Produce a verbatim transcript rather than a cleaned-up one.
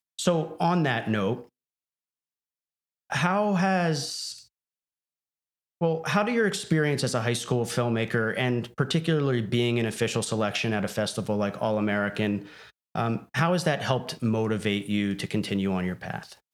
So on that note, how has, well, how do your experience as a high school filmmaker, and particularly being an official selection at a festival like All American, um, how has that helped motivate you to continue on your path?